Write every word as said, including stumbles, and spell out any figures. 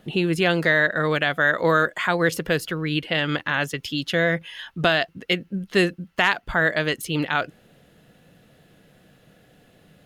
he was younger or whatever, or how we're supposed to read him as a teacher. But it, the that part of it seemed out.